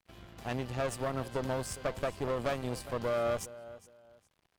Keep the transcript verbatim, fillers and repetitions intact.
and it has one of the most spectacular venues for the